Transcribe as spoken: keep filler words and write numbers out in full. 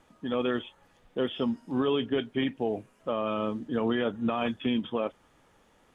You know, there's there's some really good people. Um, you know, we had nine teams left